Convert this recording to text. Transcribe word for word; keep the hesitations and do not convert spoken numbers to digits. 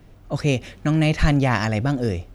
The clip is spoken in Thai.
โอเคน้องไนท์ทานยาอะไรบ้างเอ่ย